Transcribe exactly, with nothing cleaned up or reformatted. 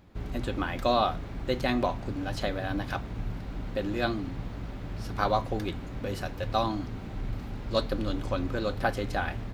ในจดหมายก็ได้แจ้งบอกคุณรัชชัยไว้แล้วนะครับเป็นเรื่องสภาวะโควิดบริษัทจะต้องลดจำนวนคนเพื่อลดค่าใช้จ่าย